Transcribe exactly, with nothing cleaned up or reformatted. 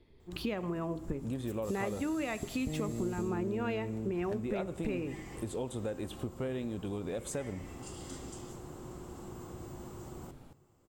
Kia mweupe. Gives you a lot of na color. Juu ya kichwa kuna manyoya meupe. And the other thing is also that it's preparing you to go to the F seven.